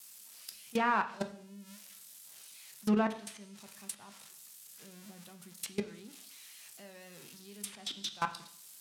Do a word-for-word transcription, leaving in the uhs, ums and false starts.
Ja, ähm, so läuft es hier im Podcast ab äh, bei Don't Read Theory. Äh, jede Session startet